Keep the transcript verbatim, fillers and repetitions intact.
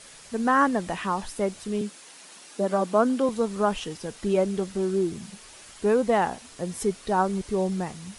The man of the house said to me, "There are bundles of rushes at the end of the room. Go there and sit down with your men.